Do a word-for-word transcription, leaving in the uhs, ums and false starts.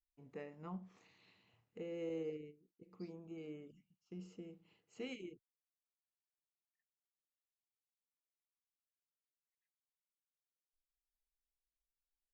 no? E, e quindi sì, sì, sì,